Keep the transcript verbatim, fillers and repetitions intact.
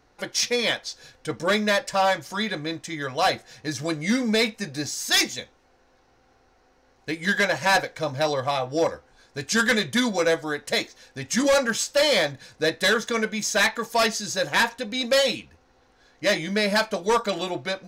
a chance to bring that time freedom into your life is when you make the decision that you're going to have it come hell or high water, that you're going to do whatever it takes, that you understand that there's going to be sacrifices that have to be made. Yeah, you may have to work a little bit